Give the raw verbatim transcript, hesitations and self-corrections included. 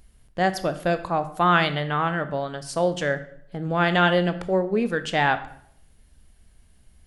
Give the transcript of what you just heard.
That's what folk call fine and honorable in a soldier, and why not in a poor weaver chap?